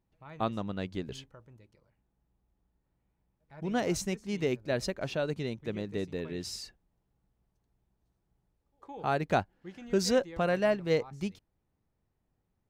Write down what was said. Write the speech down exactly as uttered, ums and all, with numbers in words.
anlamına gelir. Buna esnekliği de eklersek aşağıdaki denklemi elde ederiz. Harika. Hızı paralel ve dik